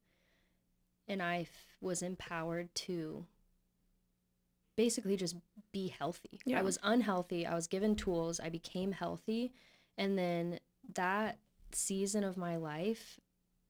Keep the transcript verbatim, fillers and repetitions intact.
And I f- was empowered to basically just be healthy. Yeah. I was unhealthy. I was given tools. I became healthy. And then that season of my life